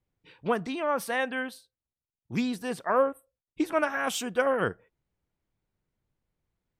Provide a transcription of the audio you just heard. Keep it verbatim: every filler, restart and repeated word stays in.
When Deion Sanders leaves this earth, he's going to have Shedeur.